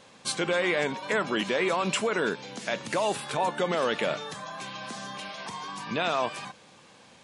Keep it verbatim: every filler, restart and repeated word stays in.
Today and every day on Twitter at Golf Talk America. Now,